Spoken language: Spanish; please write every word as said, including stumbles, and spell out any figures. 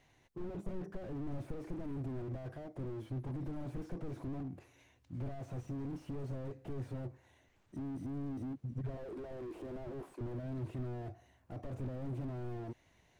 Es más fresca, es más fresca también tiene albahaca, pero es un poquito más fresca, pero es como grasa así deliciosa de queso y, y, y la, la berenjena, uff, no, la berenjena, aparte la berenjena